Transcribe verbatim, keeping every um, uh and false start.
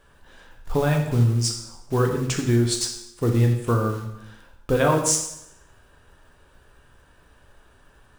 Palanquins were introduced for the infirm, but else